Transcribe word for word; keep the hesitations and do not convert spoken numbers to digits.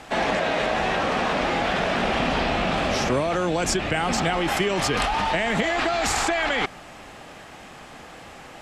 Schroeder lets it bounce. Now he fields it. And here goes Sammy.